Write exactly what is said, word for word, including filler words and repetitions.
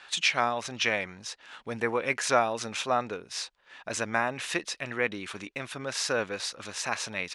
to Charles and James when they were exiles in Flanders, as a man fit and ready for the infamous service of assassinating